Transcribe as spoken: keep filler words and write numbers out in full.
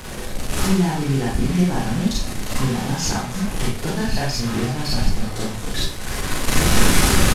La obligación de varones con la más amplia de todas las enviadas hasta entonces.